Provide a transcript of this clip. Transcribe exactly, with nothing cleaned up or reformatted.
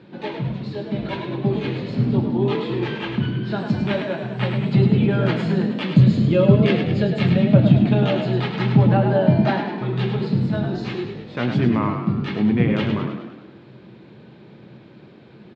生命空的或许只是走过去，上次那个才遇见第二次，你只是有点，甚至没法去克制。如果他冷淡，会不会是测试？相信吗？我明天也要去买。